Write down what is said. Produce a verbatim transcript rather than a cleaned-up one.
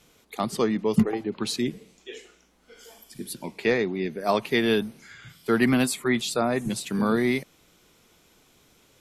Council, are you both ready to proceed? Yes, sir. Okay, we have allocated thirty minutes for each side. Mister Murray